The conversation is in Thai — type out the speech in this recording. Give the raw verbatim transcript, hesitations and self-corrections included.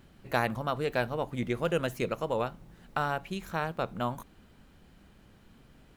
การเขามาผู้จัดการเขาบอกอยู่ดีเขาเดินมาเสียบแล้วก็บอกว่าอ่าพี่คะแบบน้อง